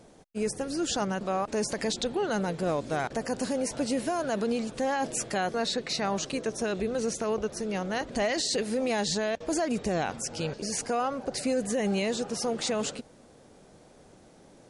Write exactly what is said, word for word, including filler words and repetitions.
Jestem wzruszona, bo to jest taka szczególna nagroda, taka trochę niespodziewana, bo nie literacka. Nasze książki, to co robimy, zostało docenione też w wymiarze pozaliterackim. Zyskałam potwierdzenie, że to są książki